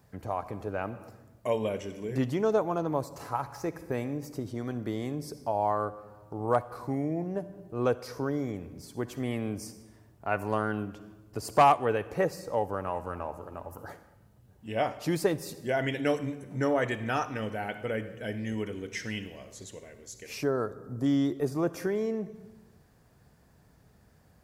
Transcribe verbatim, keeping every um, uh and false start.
I'm talking to them. Allegedly. Did you know that one of the most toxic things to human beings are raccoon latrines, which means I've learned the spot where they piss over and over and over and over. Yeah. She was saying... Yeah, I mean, no, no, I did not know that, but I, I knew what a latrine was, is what I was getting. Sure. The, is latrine...